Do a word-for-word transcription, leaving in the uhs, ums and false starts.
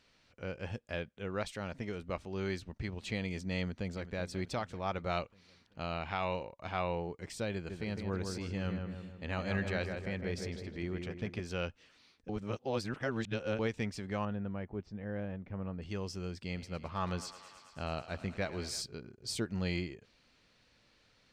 uh, at a restaurant, I think it was Buffalo's, where people chanting his name and things like that. So he talked a lot about uh, how how excited the fans were to see him and how energized the fan base seems to be, which I think is a with the way things have gone in the Mike Woodson era and coming on the heels of those games in the Bahamas. Uh, I think that was uh, certainly